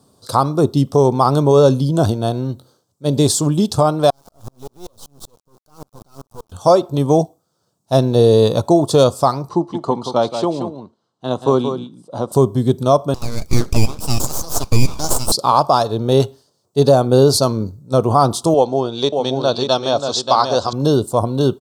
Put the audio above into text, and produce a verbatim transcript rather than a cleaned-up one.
kampe, de på mange måder ligner hinanden. Men det er solidt håndværk, og han leverer, synes jeg, på gang på gang på et højt niveau. Han øh, er god til at fange publikums reaktion. Han har fået, har fået bygget den op med arbejde med det der med, som når du har en stor mod en lidt mindre, det der med at få sparket ham ned, få ham ned